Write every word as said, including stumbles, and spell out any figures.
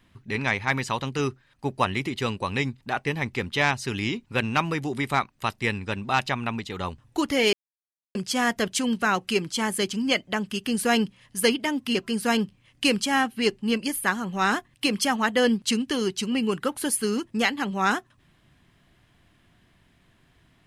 Đến ngày hai mươi sáu tháng tư, Cục Quản lý Thị trường Quảng Ninh đã tiến hành kiểm tra xử lý gần năm mươi vụ vi phạm, phạt tiền gần ba trăm năm mươi triệu đồng. Cụ thể, kiểm tra tập trung vào kiểm tra giấy chứng nhận đăng ký kinh doanh, giấy đăng ký kinh doanh, kiểm tra việc niêm yết giá hàng hóa, kiểm tra hóa đơn, chứng từ chứng minh nguồn gốc xuất xứ, nhãn hàng hóa.